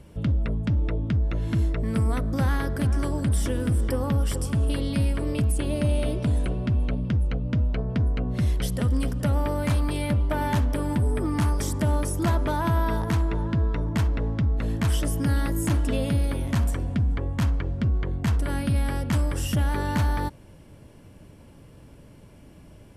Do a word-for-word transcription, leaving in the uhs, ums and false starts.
Ну а плакать лучше в дождь или в метель, чтоб никто и не подумал, что слаба в шестнадцать лет твоя душа.